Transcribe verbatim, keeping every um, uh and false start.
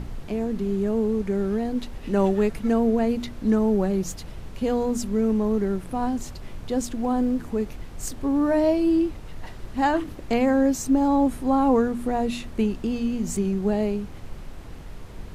Air deodorant, no wick, no weight, no waste. Kills room odor fast, just one quick spray. Have air smell flower fresh the easy way.